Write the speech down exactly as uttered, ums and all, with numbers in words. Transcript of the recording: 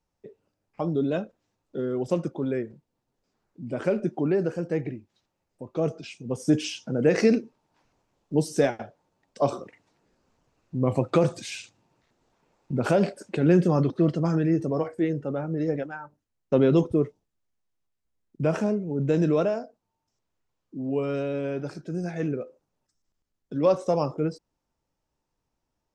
الحمد لله. آه، وصلت الكليه. دخلت الكليه، دخلت اجري، فكرتش، ما بصيتش انا داخل نص ساعه اتاخر، ما فكرتش. دخلت كلمت مع الدكتور، طب اعمل ايه، طب اروح فين، طب اعمل ايه يا جماعه، طب يا دكتور. دخل واداني الورقه، ودخلت ابتديت احل بقى. الوقت طبعا خلص.